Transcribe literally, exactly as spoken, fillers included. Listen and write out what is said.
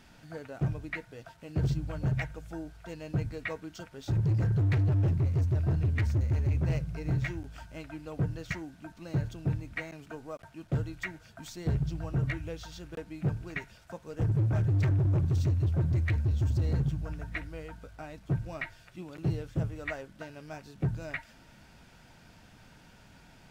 Heard her, I'ma be dipping. And if she wanna act a fool, then a nigga go be tripping. She think that the way I'm acting, it's that money missing. It ain't that, it is you. And you know when it's true. You playing too many games, grow up, you thirty-two. You said you want a relationship, baby, I'm with it. Fuck with everybody, talk about this shit, it's ridiculous. You said you wanna get married, but I ain't the one. You wanna live, have your life, then the match has begun.